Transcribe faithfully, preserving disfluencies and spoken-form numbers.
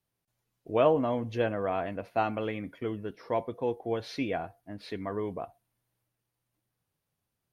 Well-known genera in the family include the tropical "Quassia" and "Simaruba".